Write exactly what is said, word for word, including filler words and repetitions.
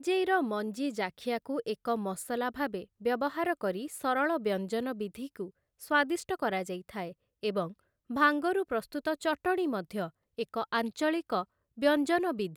ମିର୍ଜେଇର ମଞ୍ଜି ଜାଖିଆକୁ ଏକ ମସଲା ଭାବେ ବ୍ୟବହାର କରି ସରଳ ବ୍ୟଞ୍ଜନ ବିଧିକୁ ସ୍ୱାଦିଷ୍ଟ କରାଯାଇଥାଏ ଏବଂ ଭାଙ୍ଗରୁ ପ୍ରସ୍ତୁତ ଚଟଣୀ ମଧ୍ୟ ଏକ ଆଞ୍ଚଳିକ ବ୍ୟଞ୍ଜନ ବିଧି ।